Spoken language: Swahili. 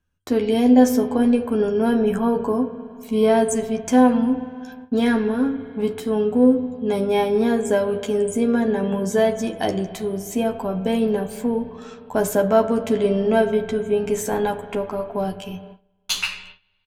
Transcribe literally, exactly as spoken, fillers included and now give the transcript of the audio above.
Tulienda sokoni kununua mihogo, viazi vitamu, nyama, vitunguu na nyanya za wiki nzima, na muuzaji alituuzia kwa bei nafuu kwa sababu tulinunua vitu vingi sana kutoka kwake.